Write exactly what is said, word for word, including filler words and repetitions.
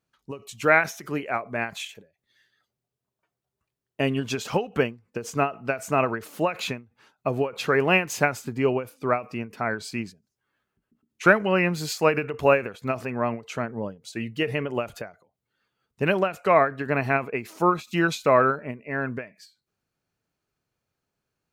looked drastically outmatched today. And you're just hoping that's not that's not a reflection of what Trey Lance has to deal with throughout the entire season. Trent Williams is slated to play. There's nothing wrong with Trent Williams. So you get him at left tackle. Then at left guard, you're going to have a first-year starter and Aaron Banks.